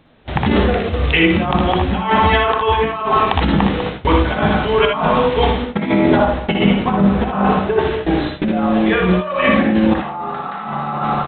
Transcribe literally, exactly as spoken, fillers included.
En la montaña rodeada, fue capturado con vida y maldad. La tierra